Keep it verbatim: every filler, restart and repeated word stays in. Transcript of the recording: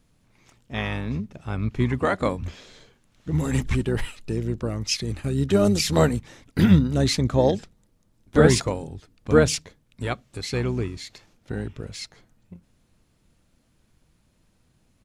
And I'm Peter Greco. Good morning, Peter. David Brownstein. How you doing this morning? Nice and cold? Very brisk. cold. Brisk. Yep, to say the least. Very brisk.